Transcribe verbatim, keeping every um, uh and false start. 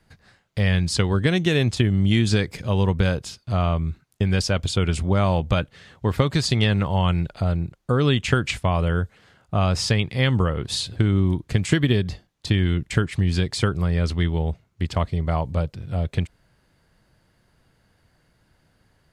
And so we're going to get into music a little bit um, in this episode as well, but we're focusing in on an early church father, uh, Saint Ambrose, who contributed to church music, certainly, as we will be talking about, but uh, con-